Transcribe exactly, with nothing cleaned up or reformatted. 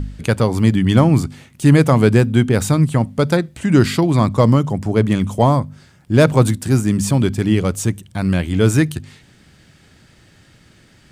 quatorze mai deux mille onze, qui met en vedette deux personnes qui ont peut-être plus de choses en commun qu'on pourrait bien le croire. La productrice d'émissions de télé érotique Anne-Marie Lozic